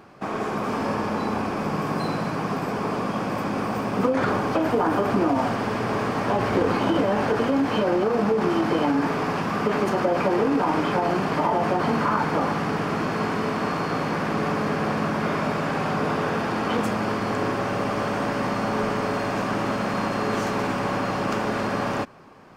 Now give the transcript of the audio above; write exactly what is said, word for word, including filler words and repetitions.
This is Lambeth North. Exit here for the Imperial War Museum. This is a Bakerloo line train to Elephant and Castle.